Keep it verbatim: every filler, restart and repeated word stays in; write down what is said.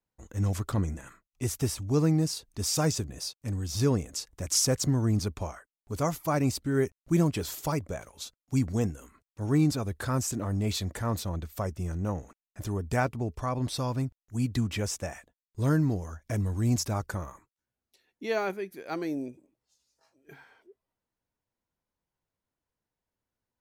and overcoming them. It's this willingness, decisiveness, and resilience that sets Marines apart. With our fighting spirit, we don't just fight battles, we win them. Marines are the constant our nation counts on to fight the unknown. And through adaptable problem solving, we do just that. Learn more at marines dot com. Yeah, I think, I mean,